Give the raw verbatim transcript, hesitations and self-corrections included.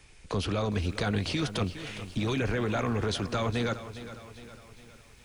consulado mexicano en Houston, y hoy les revelaron los resultados negativos